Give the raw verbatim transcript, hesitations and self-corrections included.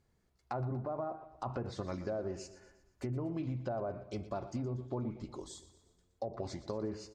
Agrupaba a personalidades que no militaban en partidos políticos, opositores